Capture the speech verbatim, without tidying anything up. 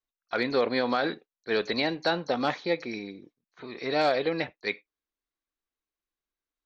habiendo dormido mal, pero tenían tanta magia que fu- era, era un espectáculo